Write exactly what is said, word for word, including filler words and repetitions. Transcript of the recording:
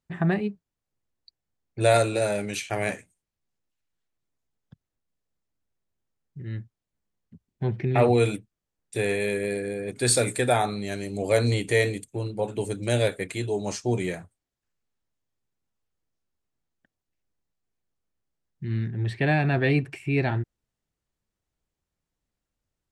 حمائي. لا لا مش حمائي. مم. ممكن مين؟ حاول ت- تسأل كده عن يعني مغني تاني تكون برضو في دماغك أكيد ومشهور يعني. مم. المشكلة أنا بعيد كثير عن